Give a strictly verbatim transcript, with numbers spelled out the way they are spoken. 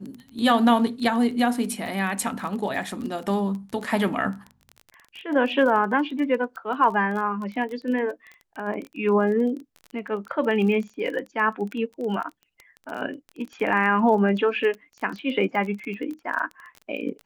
要闹压压岁钱呀、抢糖果呀什么的，都都开着门儿。是的，是的，当时就觉得可好玩了，好像就是那个呃语文那个课本里面写的家不闭户嘛，呃一起来，然后我们就是想去谁家就去谁家，哎，